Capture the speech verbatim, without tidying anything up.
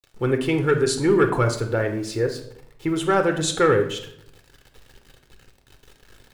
When the king heard this new request of Dionysius, he was rather discouraged.